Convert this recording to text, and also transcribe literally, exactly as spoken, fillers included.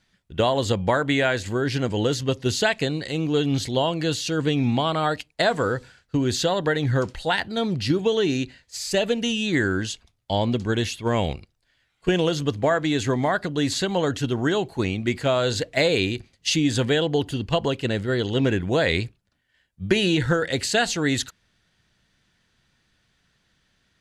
The doll is a Barbieized version of Elizabeth the Second, England's longest-serving monarch ever, who is celebrating her Platinum Jubilee, seventy years on the British throne. Queen Elizabeth Barbie is remarkably similar to the real Queen because, A, she's available to the public in a very limited way, B, her accessories